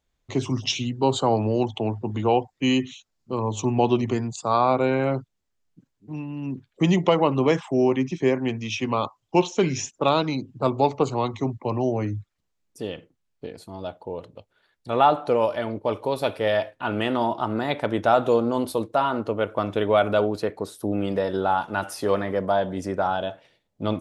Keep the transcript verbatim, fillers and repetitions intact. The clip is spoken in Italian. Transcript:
Anche sul cibo siamo molto molto bigotti, eh, sul modo di pensare. Mm, quindi poi quando vai fuori ti fermi e dici, ma forse gli strani talvolta siamo anche un po' noi. Sì, sì, sono d'accordo. Tra l'altro è un qualcosa che almeno a me è capitato non soltanto per quanto riguarda usi e costumi della nazione che vai a visitare. Non-